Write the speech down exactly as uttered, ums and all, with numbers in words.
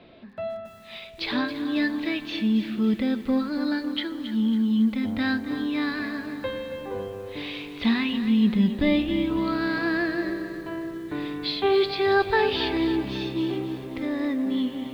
徜徉在起伏的波浪中，隐隐的荡漾，在你的臂弯，是这般深情。